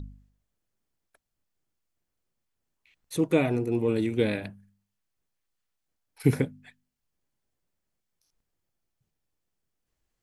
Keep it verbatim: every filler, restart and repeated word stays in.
Suka nonton bola juga.